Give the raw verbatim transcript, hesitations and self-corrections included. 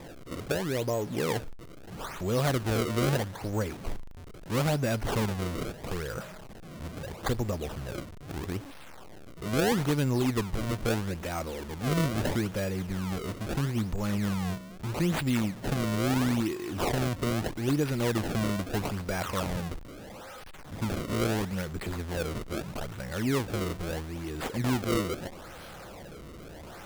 Tell you about Will. Will had a great, Will had a great, Will had the episode of his career. Triple double from there. See? Will was given the lead the benefit of the doubt a little bit. We need to see what that A B he seems to be blaming, he seems to be really, Lee doesn't know what he's doing because he's background. He's a little ignorant because of that type of thing. Are you okay with that as he is? And do you agree with it?